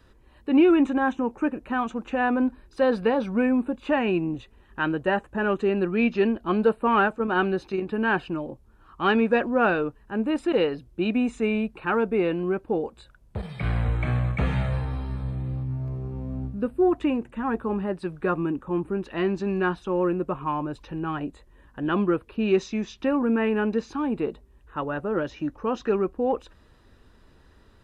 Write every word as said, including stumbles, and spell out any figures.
The new International Cricket Council chairman says there's room for change, and the death penalty in the region under fire from Amnesty International. I'm Yvette Rowe, and this is B B C Caribbean Report. The fourteenth CARICOM Heads of Government Conference ends in Nassau in the Bahamas tonight. A number of key issues still remain undecided. However, as Hugh Crossgill reports,